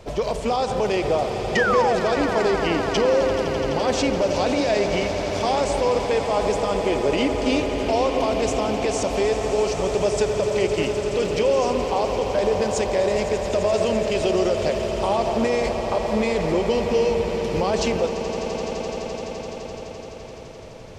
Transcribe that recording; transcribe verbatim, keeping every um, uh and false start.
जो अफलास बढ़ेगा, जो बेरोजगारी बढ़ेगी, जो माशी बदहाली आएगी, खास तौर पे पाकिस्तान के गरीब की और पाकिस्तान के सफ़ेद पोश मुतवस्सित तबके की। तो जो हम आपको पहले दिन से कह रहे हैं कि तवाज़ुन की ज़रूरत है, आपने अपने लोगों को माशी